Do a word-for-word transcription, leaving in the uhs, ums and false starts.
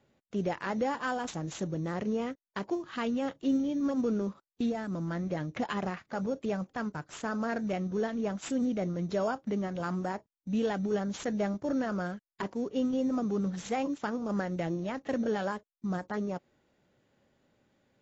Tidak ada alasan sebenarnya, aku hanya ingin membunuh. Ia memandang ke arah kabut yang tampak samar dan bulan yang sunyi dan menjawab dengan lambat, bila bulan sedang purnama, aku ingin membunuh. Zheng Fang memandangnya terbelalak, matanya